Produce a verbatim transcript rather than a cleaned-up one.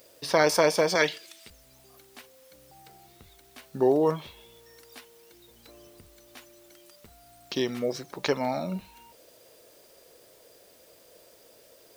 Sai, sai, sai, sai. Boa. Que move Pokémon.